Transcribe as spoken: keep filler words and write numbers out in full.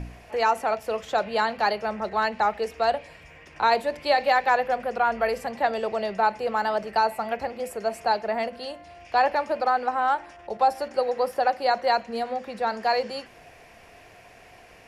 यातायात सड़क सुरक्षा अभियान कार्यक्रम भगवान टॉकीज पर आयोजित किया गया। कार्यक्रम के दौरान बड़ी संख्या में लोगों ने भारतीय मानवाधिकार संगठन की सदस्यता ग्रहण की। कार्यक्रम के दौरान वहां उपस्थित लोगों को सड़क यातायात नियमों की जानकारी दी।